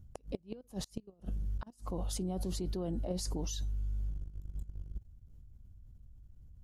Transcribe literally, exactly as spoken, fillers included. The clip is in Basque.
heriotza zigor asko sinatu zituen eskuz.